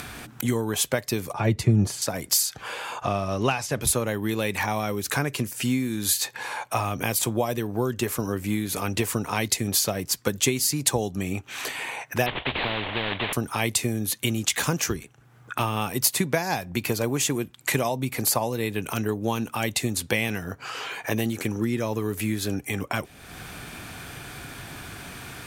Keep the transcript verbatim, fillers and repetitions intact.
your respective iTunes sites. Uh, last episode, I relayed how I was kind of confused um, as to why there were different reviews on different iTunes sites. But J C told me that's because there are different iTunes in each country. Uh, it's too bad because I wish it would could all be consolidated under one iTunes banner, and then you can read all the reviews in, in at